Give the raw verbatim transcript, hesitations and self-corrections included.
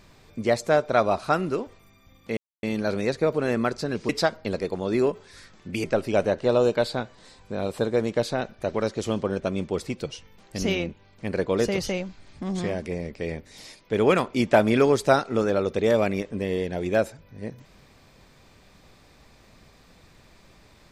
ya está trabajando en, en las medidas que va a poner en marcha en el Puecha, en la que, como digo, bien tal, fíjate, aquí al lado de casa, cerca de mi casa, ¿te acuerdas que suelen poner también puestitos en, sí. en Recoletos? Sí, sí. Uh-huh. O sea que, que... Pero bueno, y también luego está lo de la lotería de, Bani... de Navidad, ¿eh?